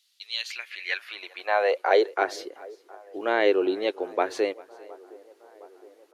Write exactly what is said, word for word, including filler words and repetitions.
Aerolínea es la filial filipina de AirAsia, una aerolínea con base en